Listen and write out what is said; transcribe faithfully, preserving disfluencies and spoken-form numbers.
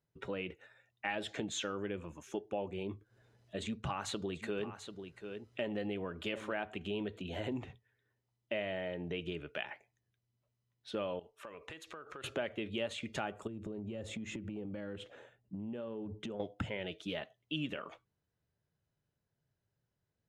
played as conservative of a football game as you possibly as could. You possibly could. And then they were gift wrapped the game at the end, and they gave it back. So from a Pittsburgh perspective, yes, you tied Cleveland. Yes, you should be embarrassed. No, don't panic yet either.